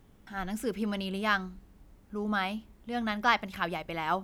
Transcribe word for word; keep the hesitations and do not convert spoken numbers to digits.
หาหนังสือพิมพ์วันนี้หรือยังรู้ไหมเรื่องนั้นกลายเป็นข่าวใหญ่ไปแล้ว